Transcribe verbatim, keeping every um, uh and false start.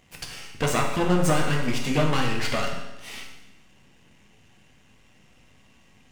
Das Abkommen sei ein wichtiger Meilenstein.